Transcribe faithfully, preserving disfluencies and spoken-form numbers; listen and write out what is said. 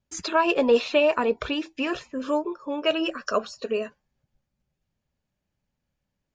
Rhwystrau yn eu lle ar y prif fwrdd rhwng Hwngari ac Awstria.